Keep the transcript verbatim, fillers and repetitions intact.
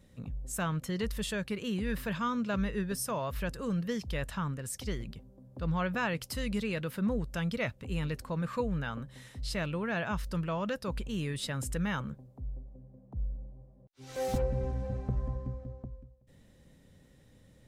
Samtidigt försöker E U förhandla med U S A för att undvika ett handelskrig. De har verktyg redo för motangrepp enligt kommissionen. Källor är Aftonbladet och E U-tjänstemän.